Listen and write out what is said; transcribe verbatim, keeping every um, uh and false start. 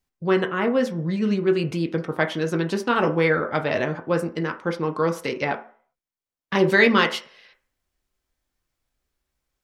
when I was really, really deep in perfectionism and just not aware of it, I wasn't in that personal growth state yet, I very much